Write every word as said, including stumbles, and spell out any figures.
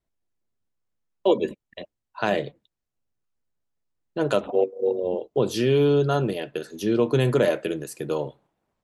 そうですね。はい。なんかこう、もう十何年やってるんですか、じゅうろくねんくねんくらいやってるんですけど、